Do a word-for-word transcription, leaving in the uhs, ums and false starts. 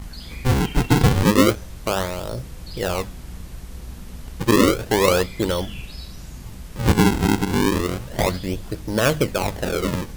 uh, you know, for, you know, of the massive also